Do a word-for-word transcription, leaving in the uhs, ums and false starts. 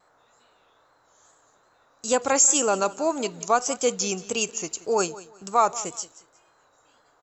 я просила напомнить двадцать один тридцать ой двадцать